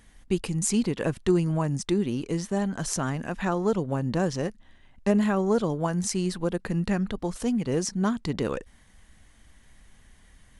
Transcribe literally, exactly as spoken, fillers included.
Be conceited of doing one's duty is then a sign of how little one does it, and how little one sees what a contemptible thing it is not to do it.